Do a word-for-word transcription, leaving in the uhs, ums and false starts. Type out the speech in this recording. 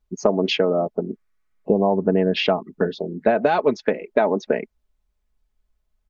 and someone showed up and then all the bananas shot in person. That that one's fake. That one's fake.